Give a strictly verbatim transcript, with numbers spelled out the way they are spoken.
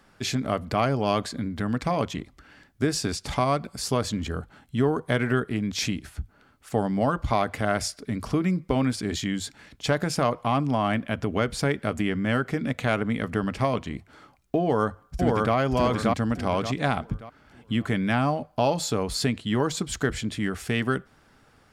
of Dialogues in Dermatology. This is Todd Schlesinger, your editor-in-chief. For more podcasts, including bonus issues, check us out online at the website of the American Academy of Dermatology or through or the Dialogues in Dermatology app. You can now also sync your subscription to your favorite